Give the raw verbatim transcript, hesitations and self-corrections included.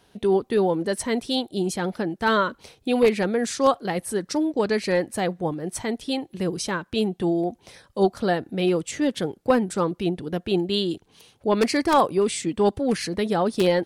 度对我们的餐厅影响很大，因为人们说来自中国的人在我们餐厅留下病毒。Oakland 没有确诊冠状病毒的病例。我们知道有许多不实的谣言